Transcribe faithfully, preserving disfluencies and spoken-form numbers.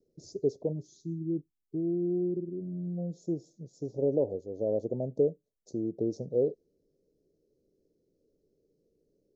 es, es conocido por mm, sus, sus relojes. O sea, básicamente, si te dicen, eh,